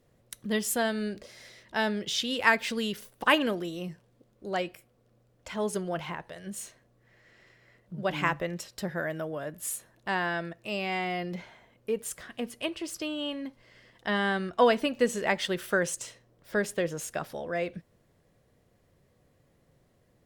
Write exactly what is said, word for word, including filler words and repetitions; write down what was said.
There's some, um, she actually finally, like, tells him what happens, what mm-hmm. happened to her in the woods. Um, and it's, it's interesting. Um, oh, I think this is actually first, first there's a scuffle, right?